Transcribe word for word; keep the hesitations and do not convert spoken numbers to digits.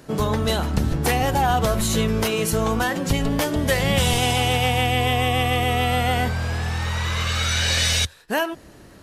보며 대답 없이 미소만 짓는데